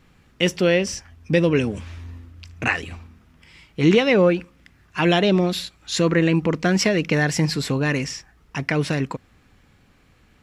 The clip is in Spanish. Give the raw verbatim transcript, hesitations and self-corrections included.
Esto es B W Radio. El día de hoy hablaremos sobre la importancia de quedarse en sus hogares a causa del COVID.